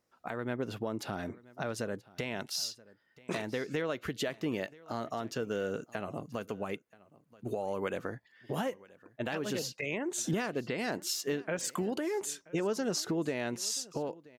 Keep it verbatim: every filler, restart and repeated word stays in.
I remember this one time I was at a dance and they're, they're like projecting it on, onto the, I don't know, like the white wall or whatever. What? And I was like just a dance? Yeah, at a dance. It, at a school dance? It wasn't a school dance. Well,